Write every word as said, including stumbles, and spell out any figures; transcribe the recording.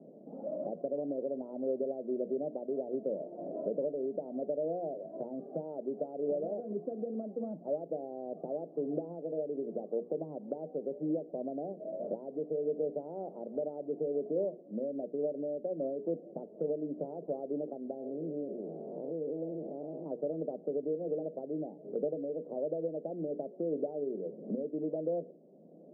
ඇත්තටම මේකට නාම යොදලා දීලා තියෙනවා පඩි රහිතව. එතකොට ඊට අමතරව සංස්ථා අධිකාරිවල නිස්සද්දෙන් මන්තුමා අවත් තවත් තුන්දාහකට වැඩි පිටසක් ඔක්කොම හත්දාස් එකසීයක් පමණ රාජ්‍ය සේවකයෝ සහ අර්ධ රාජ්‍ය සේවකයෝ මේ මැතිවරණයට නොයෙකුත් පක්ෂ වලින් සහ ස්වාධීන කණ්ඩායම් අසරණ තත්ත්වයක තියෙන ඒගොල්ලන්ට පඩි නැහැ. එතකොට මේක කවදා වෙනකම් මේ තත්ත්වය උදා වේද? මේ පිළිබඳව